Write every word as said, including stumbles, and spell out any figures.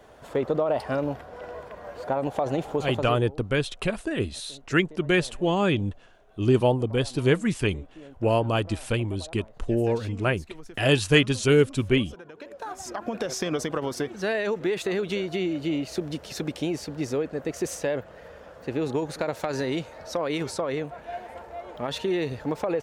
Feio, toda hora errando. Os caras não fazem nem força pra fazer. They dine at the best cafes, drink the best wine, live on the best of everything, while my defamers get poor and lank, as they deserve to be. O que tá acontecendo assim pra você? É erro besta, erro de, de, de sub quinze, sub dezoito, né? Tem que ser sincero. Você vê os gols que os caras fazem aí, só erro, só erro. Eu acho que, como eu falei,